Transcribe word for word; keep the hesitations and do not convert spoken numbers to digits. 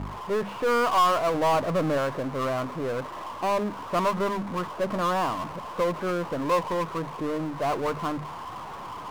There sure are a lot of Americans around here, and some of them were sticking around. Soldiers and locals were doing that wartime